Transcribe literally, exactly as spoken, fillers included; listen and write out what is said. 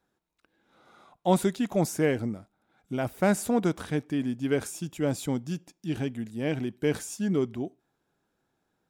En ce qui concerne la façon de traiter les diverses situations dites irrégulières, les persinodaux